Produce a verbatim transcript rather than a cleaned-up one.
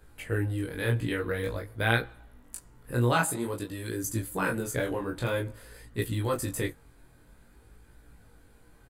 turn you an empty array like that. And the last thing you want to do is to flatten this guy one more time. If you want to take